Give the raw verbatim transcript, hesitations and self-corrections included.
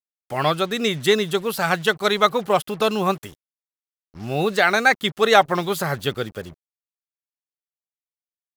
ଆପଣ ଯଦି ନିଜେ ନିଜକୁ ସାହାଯ୍ୟ କରିବାକୁ ପ୍ରସ୍ତୁତ ନୁହଁନ୍ତି, ମୁଁ ଜାଣେନା କିପରି ଆପଣଙ୍କୁ ସାହାଯ୍ୟ କରିପାରିବି।